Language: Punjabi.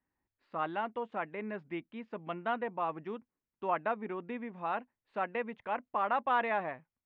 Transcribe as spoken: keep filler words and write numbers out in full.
ਸਾਲਾਂ ਤੋਂ ਸਾਡੇ ਨਜ਼ਦੀਕੀ ਸਬੰਧਾਂ ਦੇ ਬਾਵਜੂਦ ਤੁਹਾਡਾ ਵਿਰੋਧੀ ਵਿਵਹਾਰ ਸਾਡੇ ਵਿਚਕਾਰ ਪਾੜਾ ਪਾ ਰਿਹਾ ਹੈ।